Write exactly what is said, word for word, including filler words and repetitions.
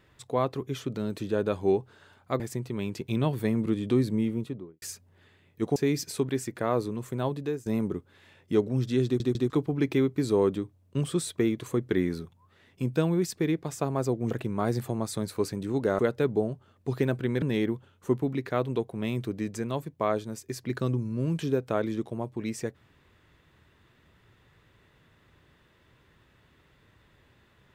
Os quatro estudantes de Idaho, recentemente em novembro de dois mil e vinte e dois. Eu conversei sobre esse caso no final de dezembro, e alguns dias depois que eu publiquei o episódio, um suspeito foi preso. Então eu esperei passar mais alguns para que mais informações fossem divulgadas. Foi até bom, porque na primeira de janeiro foi publicado um documento de dezenove páginas explicando muitos detalhes de como a polícia